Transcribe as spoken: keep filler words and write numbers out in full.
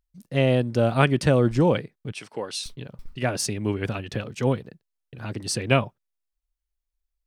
and uh, Anya Taylor-Joy, which of course, you know, you got to see a movie with Anya Taylor-Joy in it. You know, how can you say no?